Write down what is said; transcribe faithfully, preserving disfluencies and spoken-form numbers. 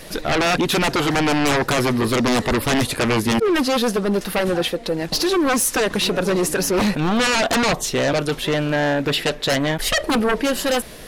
Ale liczę na to, że będę miał okazję do zrobienia paru fajnych, ciekawych zdjęć. Mam nadzieję, że zdobędę tu fajne doświadczenie. Szczerze mówiąc, to jakoś się bardzo nie stresuje. No, emocje, bardzo przyjemne doświadczenie. Świetnie było, pierwszy raz